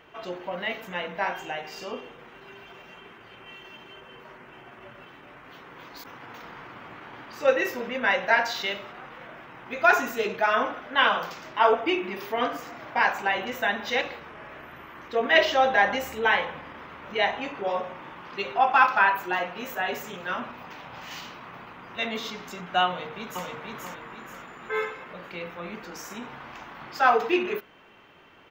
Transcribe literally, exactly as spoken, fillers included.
to connect my dart like so. So this will be my dart shape. Because it's a gown, now I will pick the front part like this and check to make sure that this line, they are equal. The upper part like this, I see now. Let me shift it down a bit, down a bit, down a bit. Okay, for you to see. So I will pick the